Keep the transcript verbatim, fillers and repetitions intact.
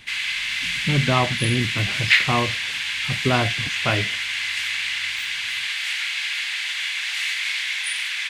No doubt the infant has caught a flash of sight.